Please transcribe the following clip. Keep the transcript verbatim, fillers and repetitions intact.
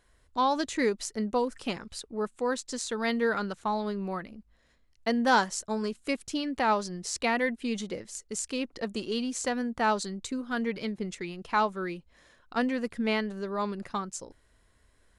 All the troops in both camps were forced to surrender on the following morning, and thus only fifteen thousand scattered fugitives escaped of the eighty-seven thousand two hundred infantry and cavalry under the command of the Roman consul.